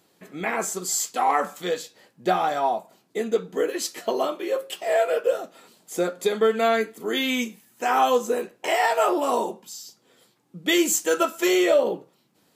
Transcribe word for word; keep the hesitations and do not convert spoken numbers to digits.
Massive starfish die-off in the British Columbia of Canada. September ninth, three thousand antelopes. Beast of the field.